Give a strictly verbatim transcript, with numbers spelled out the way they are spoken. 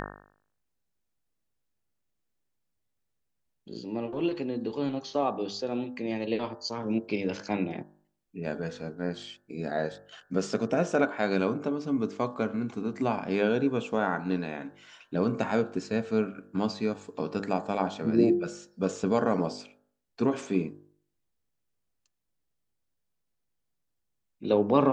بس ما انا بقول لك ان الدخول هناك صعب، بس انا ممكن يعني ليا واحد صاحبي ممكن يدخلنا يعني. يا باشا ماشي يا عاش. بس كنت عايز اسالك حاجه، لو انت مثلا بتفكر ان انت تطلع، هي غريبه شويه عننا يعني، لو انت حابب تسافر مصيف او تطلع طلعه شبه دي بس بس بره مصر، تروح فين؟ لو بره